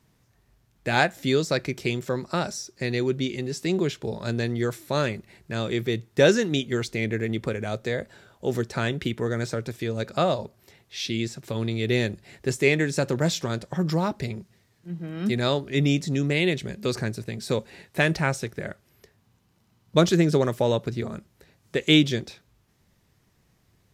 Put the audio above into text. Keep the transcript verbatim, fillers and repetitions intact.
that feels like it came from us and it would be indistinguishable, and then you're fine. Now, if it doesn't meet your standard and you put it out there, over time, people are going to start to feel like, oh, she's phoning it in. The standards at the restaurant are dropping. Mm-hmm. You know, it needs new management, those kinds of things. So fantastic there. Bunch of things I want to follow up with you on. The agent.